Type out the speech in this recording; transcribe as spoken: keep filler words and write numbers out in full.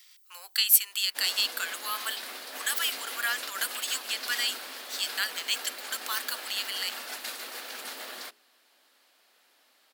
மூக்கை சிந்திய கையை கழுவாமல் உணவை ஒருவரால் தொட முடியும் என்பதை என்னால் நினைத்து கூட பார்க்க முடியவில்லை.